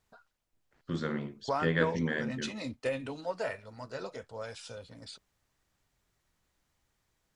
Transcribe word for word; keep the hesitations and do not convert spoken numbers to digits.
Scusami, spiegati Quando meglio. peroncino intendo un modello, un modello che può essere, che ne so,